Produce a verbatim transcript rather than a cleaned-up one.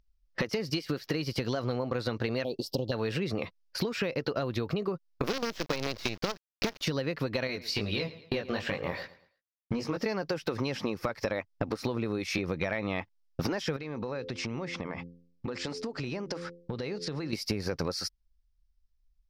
Хотя здесь вы встретите главным образом примеры из трудовой жизни, слушая эту аудиокнигу, вы лучше поймете и то, как человек выгорает в семье и отношениях. Несмотря на то, что внешние факторы, обусловливающие выгорание, в наше время бывают очень мощными, большинству клиентов удается вывести из этого состояния.